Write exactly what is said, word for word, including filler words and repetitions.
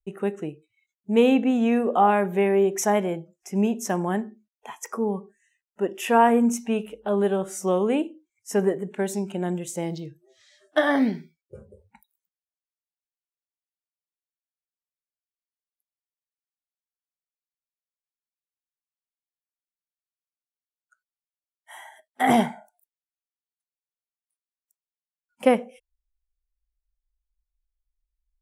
quickly. Maybe you are very excited to meet someone. That's cool. But try and speak a little slowly so that the person can understand you. Okay.